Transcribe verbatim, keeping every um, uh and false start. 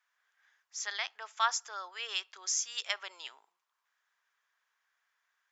Select the fastest way to Sea Avenue.